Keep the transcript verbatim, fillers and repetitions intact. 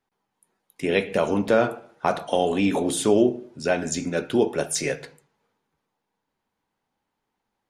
Direkt darunter hat Henri Rousseau seine Signatur platziert.